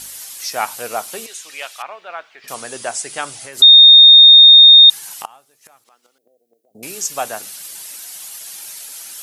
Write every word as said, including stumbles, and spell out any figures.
شهر رقه سوریه قرار دارد که شامل دست کم هزار از شهروندان غیر نظامی و در